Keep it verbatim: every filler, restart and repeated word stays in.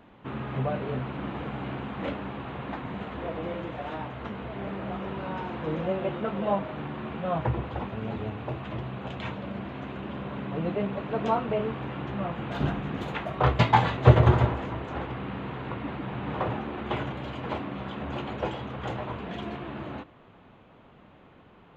Coba dia. Ini itlog mo. No. Ano din itlog mo, Ben? No.